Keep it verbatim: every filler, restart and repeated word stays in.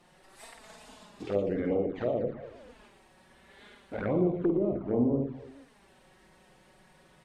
driving an old car, and I almost forgot one more